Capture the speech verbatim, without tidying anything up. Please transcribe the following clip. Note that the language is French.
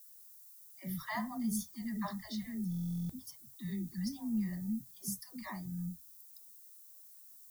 Les frères ont décidé de partager le district de Güssingen et Stockheim.